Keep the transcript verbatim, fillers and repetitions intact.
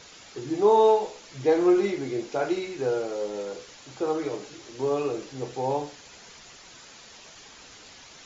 If you know, generally we can study the economy of the world and Singapore.